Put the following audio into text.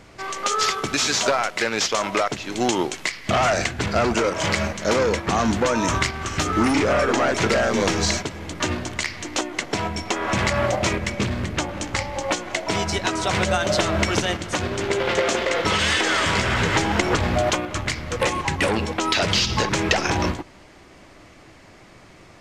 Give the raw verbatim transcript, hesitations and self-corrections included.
This is Scott Dennis from Black Uhuru. Hi, I'm Josh. Hello, I'm Bunny. We are the Mighty Diamonds. D J Extravaganza presents. Hey, don't touch the dial.